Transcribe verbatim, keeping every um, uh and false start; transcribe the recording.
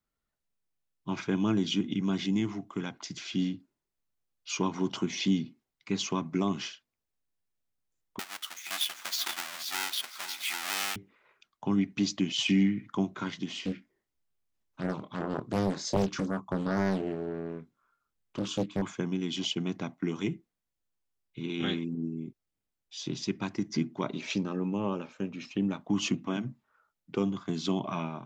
En fermant les yeux, imaginez-vous que la petite fille soit votre fille, qu'elle soit blanche. Que votre fille se fasse sodomiser, se fasse violer, qu'on lui pisse dessus, qu'on crache dessus. Alors, alors dans la scène, tu vois comment euh, tous ceux qui ont fermé les yeux se mettent à pleurer. Et ouais. c'est, c'est pathétique, quoi. Et finalement, à la fin du film, la Cour suprême donne raison à,